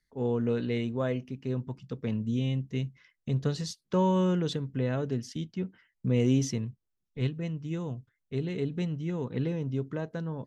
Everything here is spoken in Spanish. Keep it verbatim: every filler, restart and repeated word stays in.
o lo, le digo a él que quede un poquito pendiente. Entonces todos los empleados del sitio me dicen, él vendió, él, él vendió, él le vendió plátano